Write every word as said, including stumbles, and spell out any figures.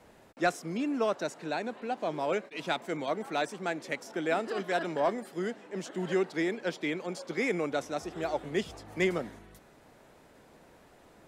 Jasmin Lord, das kleine Plappermaul. Ich habe für morgen fleißig meinen Text gelernt und werde morgen früh im Studio drehen, äh, stehen und drehen. Und das lasse ich mir auch nicht nehmen.